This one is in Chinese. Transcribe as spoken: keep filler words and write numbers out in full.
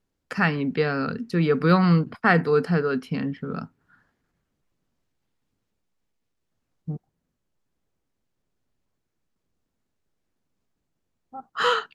看一遍了，就也不用太多太多天，是吧？